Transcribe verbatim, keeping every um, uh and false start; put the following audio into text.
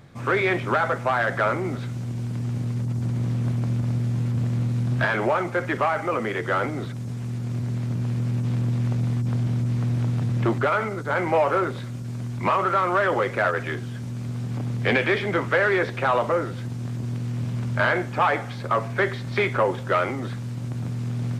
three-inch rapid-fire guns, and one fifty-five millimeter guns, to guns and mortars mounted on railway carriages, in addition to various calibers and types of fixed seacoast guns